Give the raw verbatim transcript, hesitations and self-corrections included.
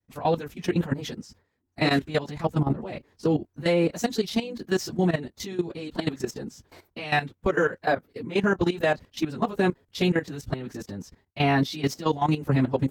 for all of their future incarnations and be able to help them on their way. So they essentially chained this woman to a plane of existence and put her, uh, made her believe that she was in love with him, chained her to this plane of existence, and she is still longing for him and hoping